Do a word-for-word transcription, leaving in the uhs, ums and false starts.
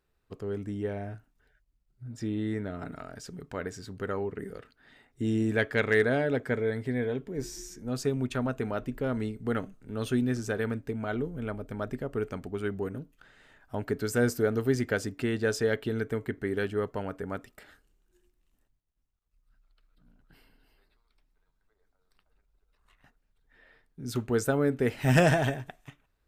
o todo el día. Sí, no, no, eso me parece súper aburridor. Y la carrera, la carrera en general, pues, no sé, mucha matemática. A mí, bueno, no soy necesariamente malo en la matemática, pero tampoco soy bueno. Aunque tú estás estudiando física, así que ya sé a quién le tengo que pedir ayuda para matemática. Supuestamente.